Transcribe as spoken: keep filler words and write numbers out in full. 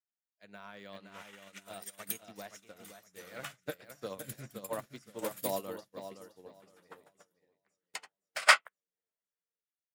an eye on uh, spaghetti western there. so, so for a fistful of dollars, dollars.